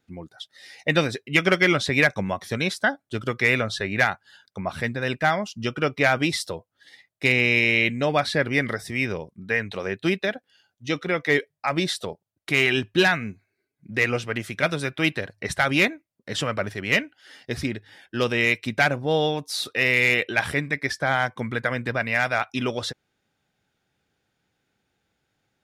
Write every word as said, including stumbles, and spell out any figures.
multas. Entonces, yo creo que Elon seguirá como accionista, yo creo que Elon seguirá como agente del caos, yo creo que ha visto que no va a ser bien recibido dentro de Twitter, yo creo que ha visto que el plan de los verificados de Twitter está bien, eso me parece bien, es decir, lo de quitar bots, eh, la gente que está completamente baneada y luego se